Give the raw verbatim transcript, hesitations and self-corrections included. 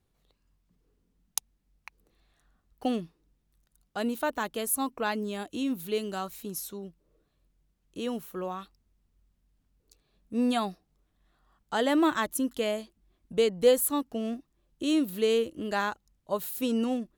Kung ɔni fata kɛ sɔ́ klua nyɛ ivlenga finsu influa. Nyɔ ɔlɛma ati kɛ bede sɔ́ kɔ́ ivlenga ɔfinu